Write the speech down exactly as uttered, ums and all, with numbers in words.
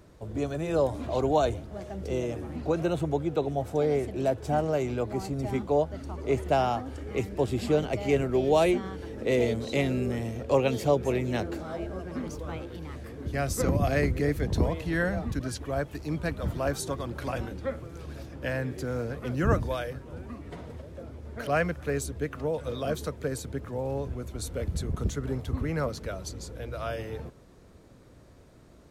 Bienvenido a Uruguay. Eh, cuéntenos un poquito cómo fue la charla y lo que significó esta exposición aquí en Uruguay, eh, en, eh, organizado por I N A C. Yeah, so I gave a talk here to describe the impact of livestock on climate. And uh, in Uruguay, climate plays a big role, uh, livestock plays a big role with respect to contributing to greenhouse gases. And I